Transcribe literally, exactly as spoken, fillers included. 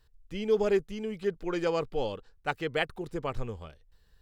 তিন ওভারে তিন উইকেট পড়ে যাওয়ার পর তাকে ব্যাট করতে পাঠানো হয়